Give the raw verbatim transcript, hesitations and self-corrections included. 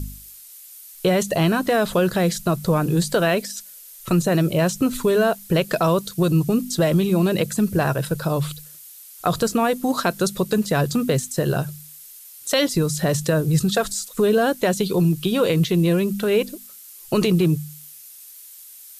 Er ist einer der erfolgreichsten Autoren Österreichs. Von seinem ersten Thriller Blackout wurden rund zwei Millionen Exemplare verkauft. Auch das neue Buch hat das Potenzial zum Bestseller. Celsius heißt der Wissenschaftsthriller, der sich um Geoengineering dreht und in dem